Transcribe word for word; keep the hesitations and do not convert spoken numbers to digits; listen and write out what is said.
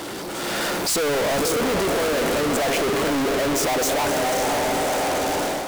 So uh, this video deployment is actually pretty unsatisfactory.